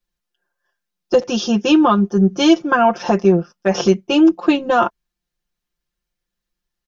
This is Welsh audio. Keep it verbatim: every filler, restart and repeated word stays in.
Dydy hi ddim ond yn dydd Mawrth heddiw, felly dim cwyno.